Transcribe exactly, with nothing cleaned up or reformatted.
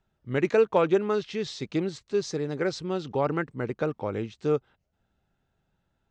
medical کالجَن منٛز چھِ سکمز تہٕ سرینگرَس منٛز گورنمنٹ میڈیکل کالج تہٕ